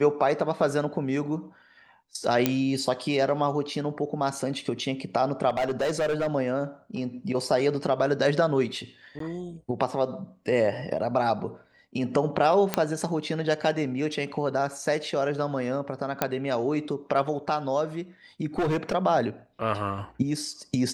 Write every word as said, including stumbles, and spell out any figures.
meu pai tava fazendo comigo, aí só que era uma rotina um pouco maçante, que eu tinha que estar no trabalho dez horas da manhã e, e eu saía do trabalho dez da noite. Hum. Eu passava, é, era brabo. Então, pra eu fazer essa rotina de academia, eu tinha que acordar às sete horas da manhã pra estar na academia às oito, pra voltar às nove e correr pro trabalho. Uhum. Isso, isso